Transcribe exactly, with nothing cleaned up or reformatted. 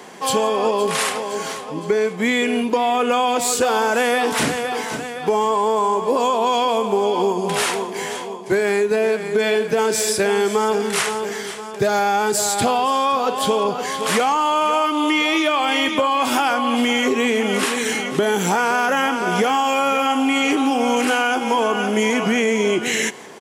تو ببین بالا سر بابامو، بده به دست من دستاتو، یا میای با هم میریم به حرم، یا میمونم و میبینم